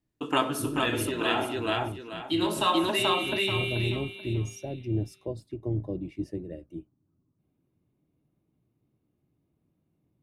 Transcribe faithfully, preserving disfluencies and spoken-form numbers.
do próprio Supremo de lá, de lá, de lá, e não sofre, e non soffre notti messaggi nascosti con codici segreti.